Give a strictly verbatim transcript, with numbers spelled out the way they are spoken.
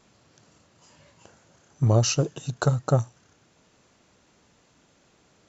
маша и кака